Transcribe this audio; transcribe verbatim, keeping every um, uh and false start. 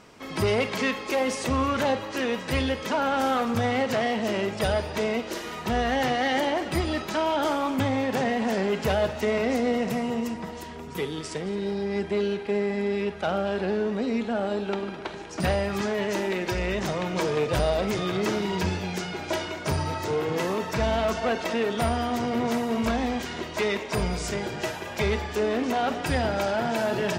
देख के सूरत दिल थामे रह जाते हैं, दिल थामे रह जाते हैं। दिल से दिल के तार मिला लो ऐ मेरे हमराही, तुमको क्या बतलाऊं मैं कि तुमसे कितना प्यार है।